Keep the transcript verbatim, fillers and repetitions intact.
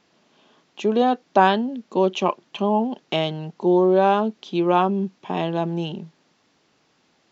Julia Tan Goh Chok Tong and Gaurav Kripalani